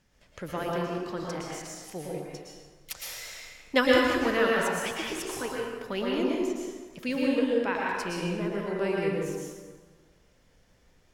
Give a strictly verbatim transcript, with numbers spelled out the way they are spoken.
providing the context for it. Now, I picked that one out because I think it's quite poignant. If we all look back to memorable moments